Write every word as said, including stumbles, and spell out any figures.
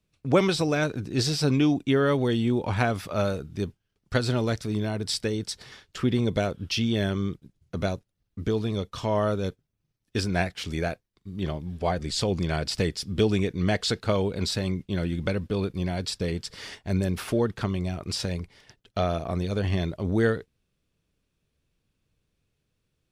when was the last, is this a new era where you have uh, the President-elect of the United States tweeting about G M, about building a car that isn't actually that, you know, widely sold in the United States, building it in Mexico and saying, you know, you better build it in the United States. And then Ford coming out and saying, uh, on the other hand, we're